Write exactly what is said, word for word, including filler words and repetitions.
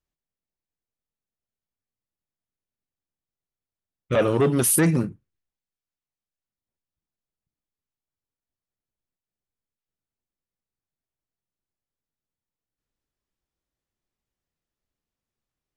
يعني هروب من السجن.